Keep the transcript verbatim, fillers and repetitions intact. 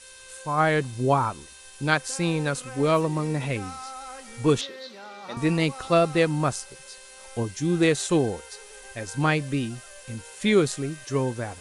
fired wildly, not seeing us well among the haze, bushes, and then they clubbed their muskets or drew their swords, as might be, and furiously drove at us.